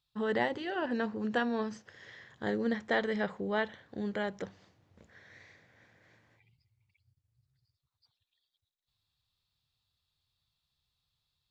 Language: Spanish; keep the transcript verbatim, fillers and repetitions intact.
Horarios, nos juntamos algunas tardes a jugar un rato.